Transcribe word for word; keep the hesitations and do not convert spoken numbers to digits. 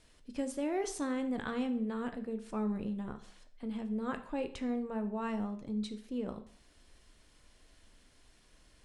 because they're a sign that I am not a good farmer enough and have not quite turned my wild into field.